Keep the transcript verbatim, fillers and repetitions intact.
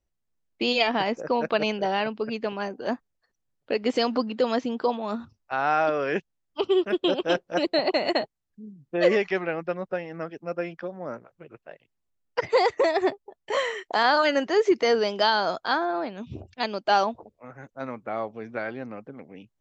Sí, ajá, es como para indagar un poquito más, ¿verdad? Para que sea un poquito más incómoda. Ah, güey. Te dije que pregunta no tan, no, no tan incómoda, no, pero está bien. Ah, bueno, entonces sí te has vengado. Ah, bueno, anotado. Ajá, anotado, pues dale, anótelo, güey.